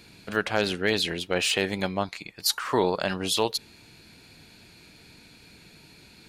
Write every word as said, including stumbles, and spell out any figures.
Advertise razors by shaving a monkey. It's cruel and results